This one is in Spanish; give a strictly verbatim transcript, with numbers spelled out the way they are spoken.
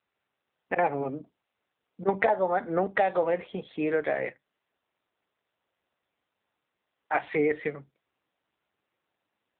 Ah, nunca comer, nunca comer jengibre otra vez. Así es, sí.